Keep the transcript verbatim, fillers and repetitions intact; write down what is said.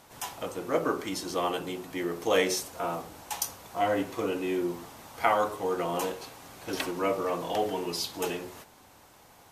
of the rubber pieces on it need to be replaced. Um, I already put a new power cord on it because the rubber on the old one was splitting.